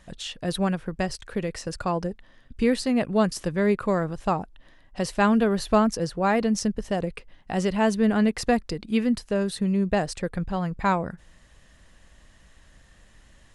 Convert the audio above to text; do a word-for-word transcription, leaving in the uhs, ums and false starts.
as one of her best critics has called it, piercing at once the very core of a thought, has found a response as wide and sympathetic as it has been unexpected even to those who knew best her compelling power.